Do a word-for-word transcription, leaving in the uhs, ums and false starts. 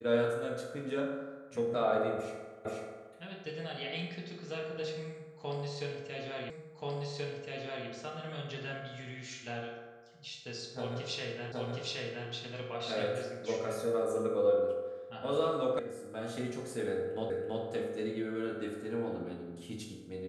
hayatından çıkınca çok daha ayrıymış. Evet dedin Ali, en kötü kız arkadaşımın kondisyon ihtiyacı var gibi. Kondisyon ihtiyacı var gibi. Sanırım önceden bir yürüyüşler, işte Hı sportif hı. şeyler, Hı sportif hı. şeyler, bir şeylere başlayabiliriz Evet, gibi düşünüyorum. lokasyon hazırlık olabilir. O Aha. zaman lokasyon. Ben şeyi çok severim. Not, not defteri gibi böyle defterim olur benim. Hiç gitmediğim